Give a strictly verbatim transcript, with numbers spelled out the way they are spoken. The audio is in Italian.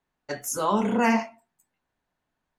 azzurre